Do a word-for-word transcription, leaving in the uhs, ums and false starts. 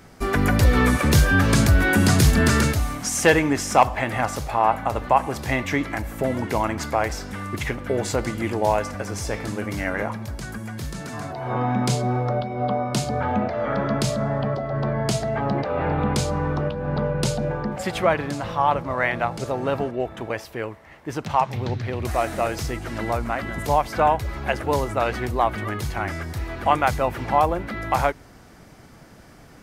Setting this sub-penthouse apart are the butler's pantry and formal dining space, which can also be utilised as a second living area. Situated in the heart of Miranda with a level walk to Westfield, this apartment will appeal to both those seeking a low maintenance lifestyle as well as those who love to entertain. I'm Matt Bell from Highland. I hope